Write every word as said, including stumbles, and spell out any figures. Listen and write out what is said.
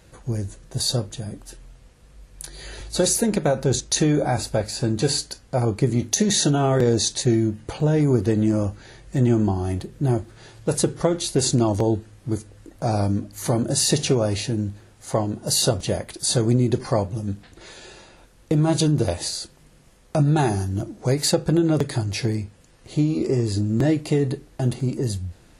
with the subject. So let's think about those two aspects, and just I'll give you two scenarios to play with in your in your mind. Now let's approach this novel with um, from a situation, from a subject. So we need a problem. Imagine this: a man wakes up in another country. He is naked and he is